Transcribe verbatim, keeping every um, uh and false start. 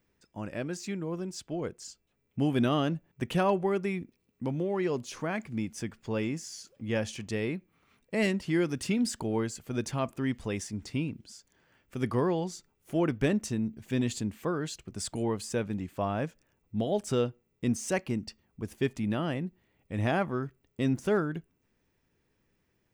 on M S U Northern Sports. Moving on, the Cal Worthy Memorial Track Meet took place yesterday, and here are the team scores for the top three placing teams. For the girls, Fort Benton finished in first with a score of seventy-five, Malta in second with fifty-nine, and Havre in third